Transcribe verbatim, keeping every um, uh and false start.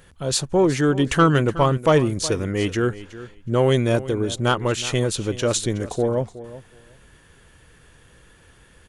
"I suppose you're determined upon fighting," said the Major, knowing that there was not much chance of adjusting the quarrel.